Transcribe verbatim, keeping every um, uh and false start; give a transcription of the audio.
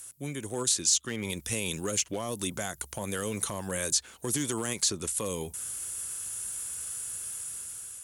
Wounded horses screaming in pain rushed wildly back upon their own comrades or through the ranks of the foe.